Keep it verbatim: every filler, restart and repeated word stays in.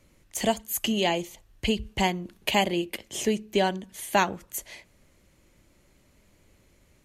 Trotskiaeth, peipen, cerrig, llwydion, ffawt.